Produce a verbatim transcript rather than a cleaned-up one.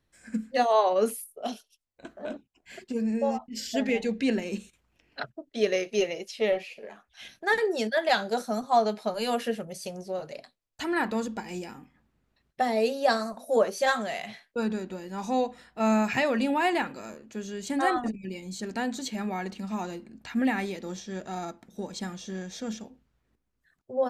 笑死了！就是识别就避雷。避雷避雷，确实啊。那你那两个很好的朋友是什么星座的呀？他们俩都是白羊。白羊、火象，哎。对对对，然后呃还有另外两个，就是现在没怎么联系了，但之前玩的挺好的，他们俩也都是呃火象，是射手。